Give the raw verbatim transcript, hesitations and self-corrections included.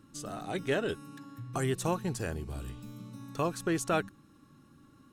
So I get it. Are you talking to anybody? Talkspace dot com